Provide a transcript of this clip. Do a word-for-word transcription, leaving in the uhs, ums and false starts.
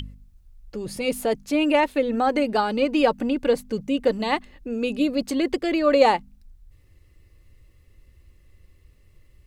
तुसें सच्चें गै फिल्मा दे गाने दी अपनी प्रस्तुति कन्नै मिगी विचलत करी ओड़ेआ ऐ!